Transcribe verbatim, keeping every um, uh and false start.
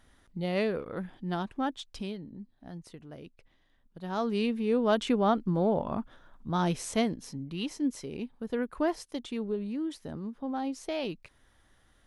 "No, not much tin," answered Lake, "but I'll leave you what you want more, my sense and decency, with a request that you will use them for my sake."